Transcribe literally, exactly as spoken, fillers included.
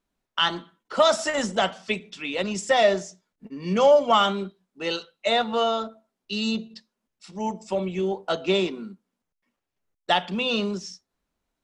and curses that fig tree. And he says, no one will ever eat fruit from you again. That means